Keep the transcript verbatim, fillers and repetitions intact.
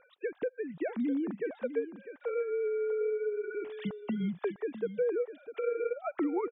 qu'elle s'appelle Garmine, qu'elle s'appelle... Euh... Fifi, qu'elle s'appelle... Euh... Applewood.